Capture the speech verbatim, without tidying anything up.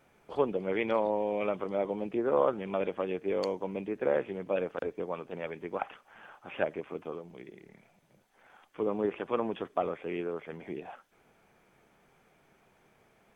Junto, me vino la enfermedad con veintidós, mi madre falleció con veintitrés y mi padre falleció cuando tenía veinticuatro. O sea que fue todo muy... Fueron muy se fueron muchos palos seguidos en mi vida.